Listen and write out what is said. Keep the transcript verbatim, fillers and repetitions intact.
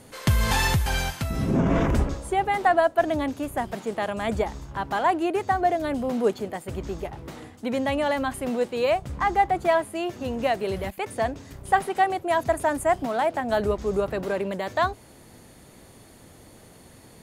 Siapa yang tak baper dengan kisah percinta remaja? Apalagi ditambah dengan bumbu cinta segitiga. Dibintangi oleh Maxime Bouthier, Agatha Chelsea, hingga Billy Davidson, saksikan Meet Me After Sunset mulai tanggal dua puluh dua Februari mendatang